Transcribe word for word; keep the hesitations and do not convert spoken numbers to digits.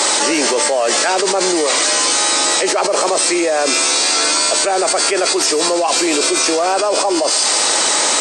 زنقه صاج هذا ممنوع. اجوا عبر خمس ايام طلعنا فكينا كل شيء هم واقفين وكل شيء وهذا وخلص.